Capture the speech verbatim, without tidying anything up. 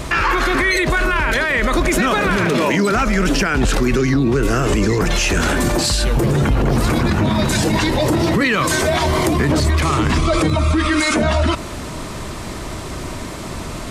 Con chi devi parlare? Eh, ma con chi stai no, parlando? No, no, you will have your chance, Guido, you will have your chance. Guido, it's time.